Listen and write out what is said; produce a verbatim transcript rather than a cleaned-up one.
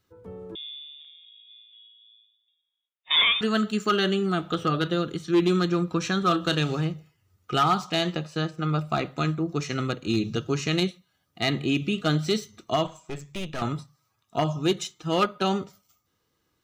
Everyone की for learning में आपका स्वागत है। और इस वीडियो में जो हम क्वेश्चन सॉल्व कर रहे हैं वो है class tenth exercise number five point two question number eight. The question is an AP consist of fifty terms of which third term